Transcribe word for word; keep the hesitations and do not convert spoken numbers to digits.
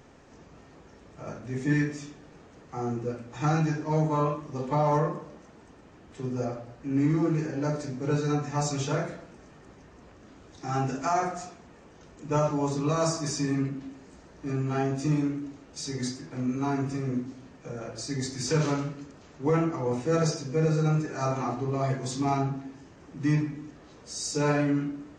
uh, defeat and handed over the power to the newly elected President Hassan Sheikh, and the act that was last seen in nineteen sixty-seven when our first President Aaron Abdullahi Usman did same